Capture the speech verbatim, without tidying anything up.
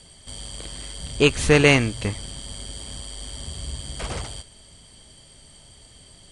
Excelente.